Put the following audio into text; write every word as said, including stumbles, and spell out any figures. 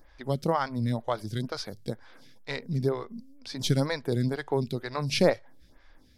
ventiquattro anni, ne ho quasi trentasette e mi devo sinceramente rendere conto che non c'è